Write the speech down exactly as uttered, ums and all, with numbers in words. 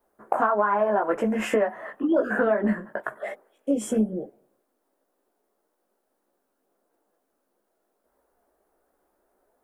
夸歪了，我真的是乐呵呢。谢谢你。